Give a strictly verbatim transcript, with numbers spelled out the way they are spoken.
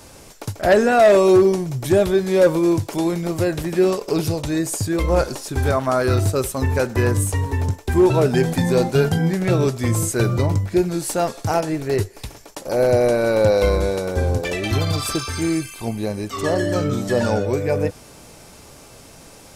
Hello, bienvenue à vous pour une nouvelle vidéo aujourd'hui sur Super Mario soixante-quatre D S pour l'épisode numéro dix. Donc nous sommes arrivés, euh, je ne sais plus combien d'étoiles, nous allons regarder.